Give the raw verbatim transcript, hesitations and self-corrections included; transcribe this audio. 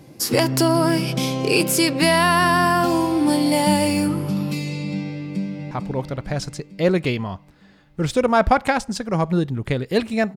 Святой, и тебя умоляю. Har produkter, der passer til alle gamere. Vil du støtte mig i podcasten, så kan du hoppe ned i din lokale Elgigant